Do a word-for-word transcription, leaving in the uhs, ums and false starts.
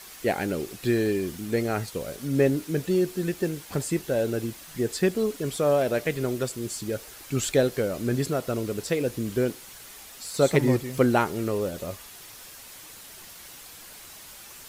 Ja, yeah, I know. Det er længere historie. Men, men det, det er lidt den princip, der er, når de bliver tippet, jamen, så er der ikke rigtig nogen, der sådan siger, du skal gøre. Men lige snart der er nogen, der betaler din løn, så, så kan de, de forlange noget af dig.